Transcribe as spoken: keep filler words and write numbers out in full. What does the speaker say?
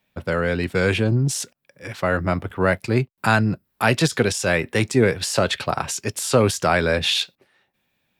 of their early versions, if I remember correctly. And I just got to say, they do it with such class. It's so stylish.